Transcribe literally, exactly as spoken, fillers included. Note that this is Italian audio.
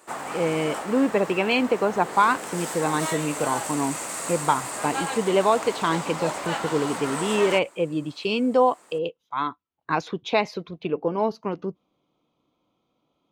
Ehm, lui praticamente cosa fa? Si mette davanti al microfono e basta. Il più delle volte c'ha anche già scritto quello che deve dire e via dicendo e fa ha successo, tutti lo conoscono, tu